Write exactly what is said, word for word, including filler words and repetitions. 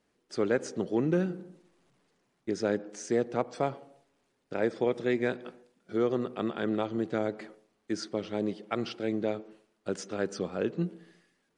zur letzten Runde. Ihr seid sehr tapfer. Drei Vorträge hören an einem Nachmittag ist wahrscheinlich anstrengender als drei zu halten.